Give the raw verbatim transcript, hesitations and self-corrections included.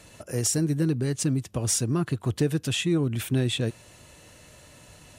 סנדי דנה בעצם התפרסמה ככותבת השיר עוד לפני שה...